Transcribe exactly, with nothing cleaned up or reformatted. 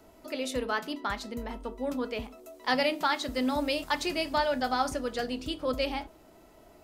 के लिए शुरुआती पाँच दिन महत्वपूर्ण होते हैं। अगर इन पाँच दिनों में अच्छी देखभाल और दवाओं से वो जल्दी ठीक होते हैं